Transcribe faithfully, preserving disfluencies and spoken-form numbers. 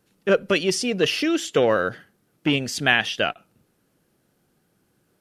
But you see the shoe store being smashed up.